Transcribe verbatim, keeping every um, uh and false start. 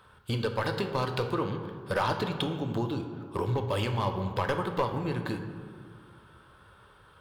இந்த படத்தை பார்த்தப்புறம் ராத்திரி தூங்கும்போது ரொம்ப பயமாகவும் படபடப்பாகவும் இருக்கு.